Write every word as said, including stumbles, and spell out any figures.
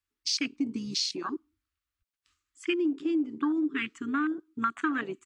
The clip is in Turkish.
şekli değişiyor. Senin kendi doğum haritana natal haritana